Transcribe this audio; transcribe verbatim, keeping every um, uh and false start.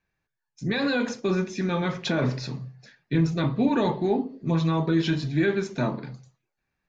Zmianę ekspozycji mamy w czerwcu, więc na pół roku można obejrzeć dwie wystawy